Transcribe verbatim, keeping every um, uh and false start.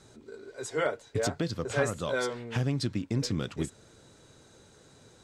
es hört. It's ja? a bit of a das paradox, heißt, ähm, having to be intimate with